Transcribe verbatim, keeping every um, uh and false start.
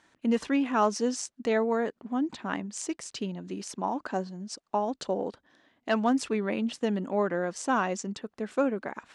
In the three houses, there were at one time sixteen of these small cousins, all told, and once we ranged them in order of size and took their photograph.